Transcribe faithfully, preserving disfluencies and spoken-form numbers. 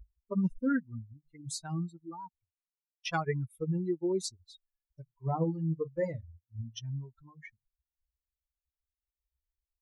From the third room came sounds of laughter, shouting of familiar voices, the growling of a bear, and general commotion.